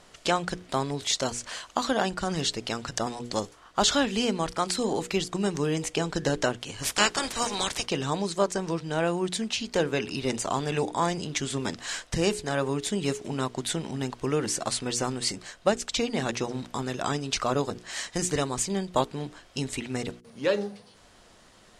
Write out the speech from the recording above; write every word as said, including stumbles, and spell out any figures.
կյանքը տանուլ չտաս, ախր այնքան հեշտ է կյանքը տանուլ տալ։ Աշխարհը լի է մարդկանցով, ովքեր զգում են, որ իրենց կյանքը դատարկ է։ Հսկայական թվով մարդիկ էլ համոզված են, որ հնարավորություն չի տրվել իրենց անելու այն, ինչ ուզում են, թեև հնարավորություն եւ ունակություն ունենք բոլորս, ասում էր Զանուսին, բայց քչերին է հաջողում անել այն, ինչ կարող են։ Հենց դրա մասին են պատմում իմ ֆիլմերը։